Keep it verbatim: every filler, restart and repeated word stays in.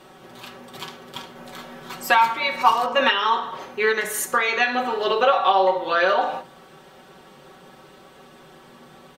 So after you've hollowed them out, you're going to spray them with a little bit of olive oil.